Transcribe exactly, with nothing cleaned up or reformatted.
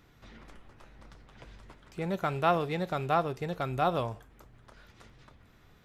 Tiene candado, tiene candado, tiene candado.